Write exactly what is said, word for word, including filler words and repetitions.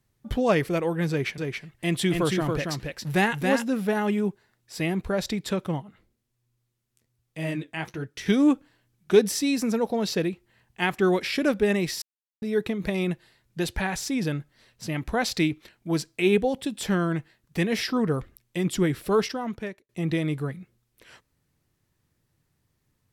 play for that organization and two, and first, two round first round picks. That, that was the value Sam Presti took on. And after two good seasons in Oklahoma City, after what should have been a year campaign this past season, Sam Presti was able to turn Dennis Schroeder into a first-round pick and Danny Green.